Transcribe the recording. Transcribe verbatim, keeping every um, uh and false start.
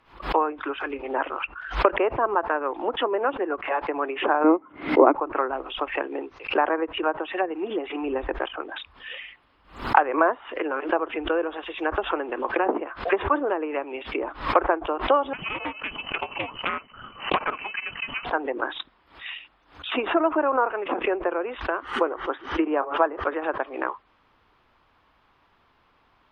o incluso eliminarlos, porque ETA ha matado mucho menos de lo que ha atemorizado o ha controlado socialmente. La red de chivatos era de miles y miles de personas. Además, el noventa por ciento de los asesinatos son en democracia, después de una ley de amnistía. Por tanto, todos están de más. Si solo fuera una organización terrorista, bueno, pues diríamos, vale, pues ya se ha terminado.